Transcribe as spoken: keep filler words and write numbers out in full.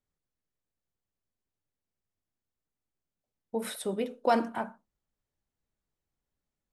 Uf, subir. ¿Cuán- a-